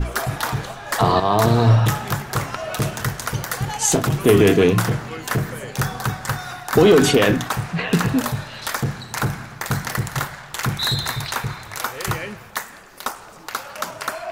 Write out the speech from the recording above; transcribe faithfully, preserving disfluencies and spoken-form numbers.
啊，是，对对对，我有钱。